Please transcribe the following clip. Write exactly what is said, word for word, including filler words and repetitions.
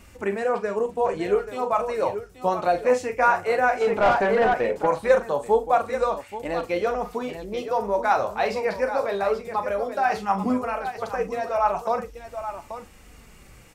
primeros de grupo y el último partido contra el C S K era intrascendente. Por cierto, fue un partido en el que yo no fui ni convocado. Ahí sí que es cierto que en la última pregunta es una muy buena respuesta y tiene toda la razón.